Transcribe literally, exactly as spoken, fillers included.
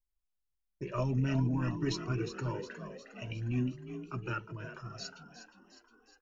The old man wore a breastplate of gold, and he knew about my past.